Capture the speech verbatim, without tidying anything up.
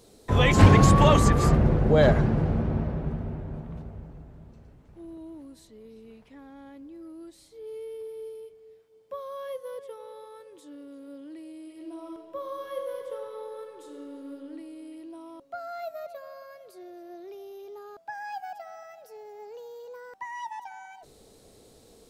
Laced with explosives. Where? Oh, say, can you see by the dawn's early light, by the dawn's early light, by the dawn's early light, by the dawn's early light, by the dawn's